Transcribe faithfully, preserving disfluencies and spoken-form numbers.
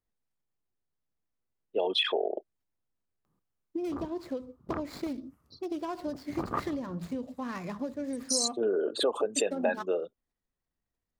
要求。那个要求倒是那个要求其实就是两句话，然后就是说是就很简单的。